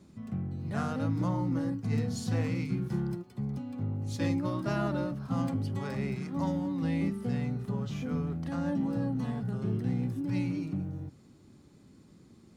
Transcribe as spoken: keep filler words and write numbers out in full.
Not a moment is safe, singled out of harm's way. Only thing for sure, time will never leave me.